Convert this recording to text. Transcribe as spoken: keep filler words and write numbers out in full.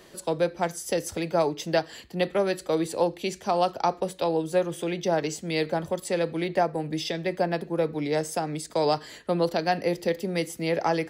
Ბეფარს ცეცხლი გაუჩნდა დნეპროვეცკოვის ოლქის ქალაქ აპოსტოლოვზე რუსული ჯარის მიერ განხორციელებული დაბომბვის შემდეგ განადგურებულია სამი სკოლა, რომელთაგან ერთ-ერთი მეცნიერ ალექსი